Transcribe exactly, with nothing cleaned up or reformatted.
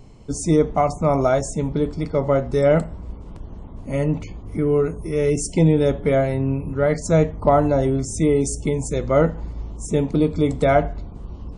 To see a personalized, simply click over there and your uh, skin will appear. In right side corner you will see a screensaver. Simply click that